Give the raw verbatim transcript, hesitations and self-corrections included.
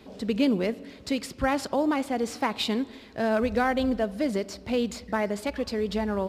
to begin with, to express all my satisfaction uh, regarding the visit paid by the Secretary General